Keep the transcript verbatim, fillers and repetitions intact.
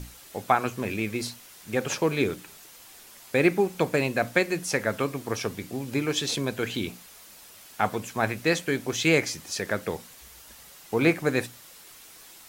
ο Πάνος Μελίδης για το σχολείο του. Περίπου το πενήντα πέντε τοις εκατό του προσωπικού δήλωσε συμμετοχή. Από τους μαθητές το είκοσι έξι τοις εκατό. Πολλοί εκπαιδευτικοί